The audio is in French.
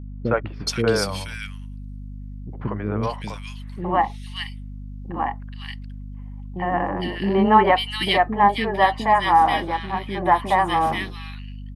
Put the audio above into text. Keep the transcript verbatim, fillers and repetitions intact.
ça qui se fait en... au premier abord, quoi. Ouais, ouais, ouais. Euh, mais non, il y a, y a plein de choses à faire, il y a plein de choses à faire